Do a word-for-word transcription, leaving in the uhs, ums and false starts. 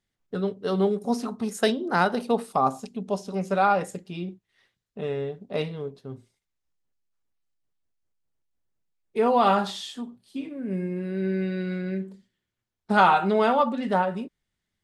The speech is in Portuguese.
Eu não, eu não consigo pensar em nada que eu faça que eu possa considerar, ah, esse aqui é, é inútil. Eu acho que. hum, Tá, não é uma habilidade